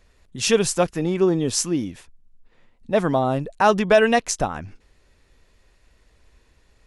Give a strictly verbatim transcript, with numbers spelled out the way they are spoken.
You should have stuck the needle in your sleeve. Never mind, I'll do better next time.